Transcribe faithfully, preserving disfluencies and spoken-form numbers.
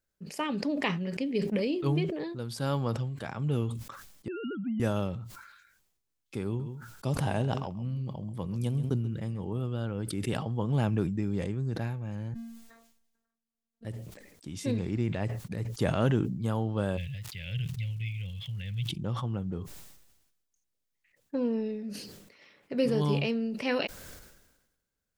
Sao mà thông cảm được cái việc đấy, không Đúng, biết nữa. làm sao mà thông cảm được. Giờ kiểu có thể là ổng ổng vẫn nhắn tin an ủi bla bla rồi chị, thì ổng vẫn làm được điều vậy với người ta mà. Đã, chị suy nghĩ đi, đã đã chở được nhau về, đã chở được nhau đi rồi, không lẽ mấy chuyện đó không làm được, Ừ. Thế bây đúng giờ thì không? em theo